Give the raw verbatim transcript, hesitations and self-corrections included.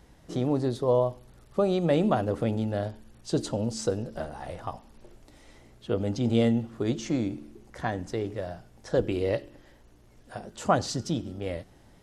题目就是说，婚姻美满的婚姻呢，是从神而来哈。所以我们今天回去看这个特别呃创世纪里面